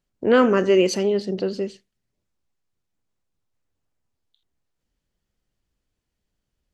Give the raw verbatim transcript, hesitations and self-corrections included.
No, más de diez años, entonces.